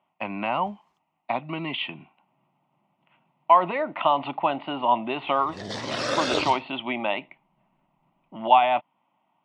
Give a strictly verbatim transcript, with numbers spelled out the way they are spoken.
And now, admonition. Are there consequences on this earth for the choices we make? Why